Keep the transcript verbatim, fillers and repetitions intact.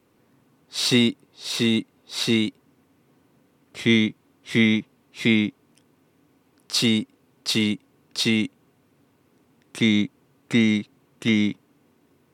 しししひひひちちちききき